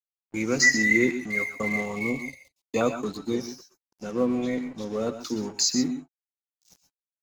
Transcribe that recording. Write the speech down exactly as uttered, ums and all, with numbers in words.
bwibasiye inyokomuntu byakozwe na bamwe mu batutsi